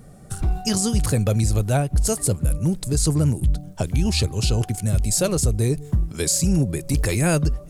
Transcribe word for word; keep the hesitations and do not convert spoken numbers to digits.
ירזו איתכם במזוודה קצת סבלנות וסובלנות. הגיעו שלוש שעות לפני הטיסה לשדה ושימו בתיק היד